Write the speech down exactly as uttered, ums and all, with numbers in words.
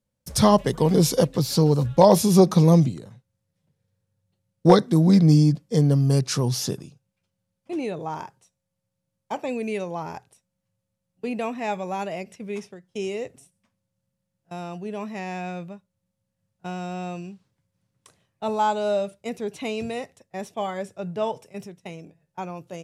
Topic on this episode of Bosses of Columbia. What do we need in the metro city? We need a lot. I think we need a lot. We don't have a lot of activities for kids. Uh, we don't have um, a lot of entertainment as far as adult entertainment, I don't think.